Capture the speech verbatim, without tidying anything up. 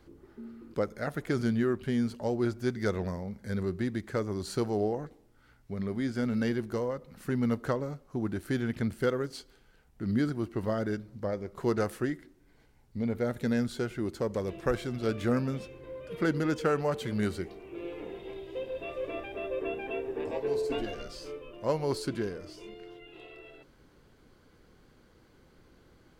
But Africans and Europeans always did get along, and it would be because of the Civil War, when Louisiana Native Guard, freemen of color, who were defeating the Confederates, the music was provided by the Cour d'Afrique. Men of African ancestry were taught by the Prussians or Germans to play military marching music. Almost to jazz. Almost to jazz.